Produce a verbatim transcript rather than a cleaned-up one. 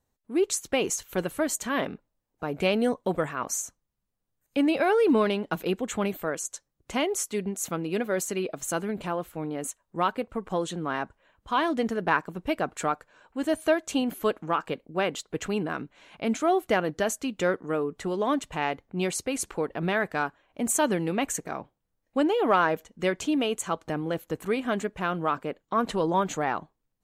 Reach Space for the First Time by Daniel Oberhaus. In the early morning of April twenty-first, ten students from the University of Southern California's Rocket Propulsion Lab piled into the back of a pickup truck with a thirteen-foot rocket wedged between them and drove down a dusty dirt road to a launch pad near Spaceport America in southern New Mexico. When they arrived, their teammates helped them lift the three hundred pound rocket onto a launch rail.